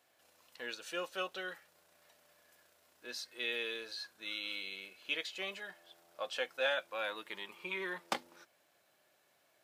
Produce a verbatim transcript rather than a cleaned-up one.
Here's the fuel filter. This is the heat exchanger. I'll check that by looking in here.